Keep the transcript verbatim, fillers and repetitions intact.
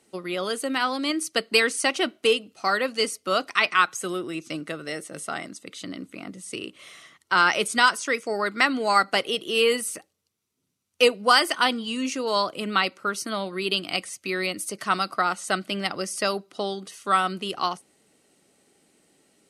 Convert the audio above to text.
realism elements, but there's such a big part of this book. I absolutely think of this as science fiction and fantasy. Uh, it's not straightforward memoir, but it is – it was unusual in my personal reading experience to come across something that was so pulled from the author